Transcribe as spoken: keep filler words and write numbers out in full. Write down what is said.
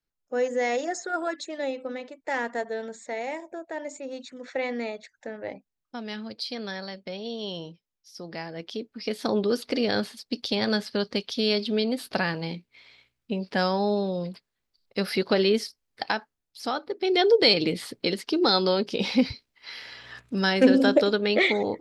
Pois é, e a sua rotina aí, como é que tá? Tá dando certo ou tá nesse ritmo frenético também? A minha rotina, ela é bem sugada aqui, porque são duas crianças pequenas para eu ter que administrar, né? Então, eu fico ali a- só dependendo deles, eles que mandam aqui. Mas eu tá tudo bem com,